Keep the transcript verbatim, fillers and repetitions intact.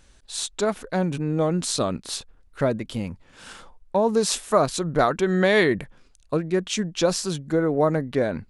"Stuff and nonsense!" cried the king. "All this fuss about a maid! I'll get you just as good a one again.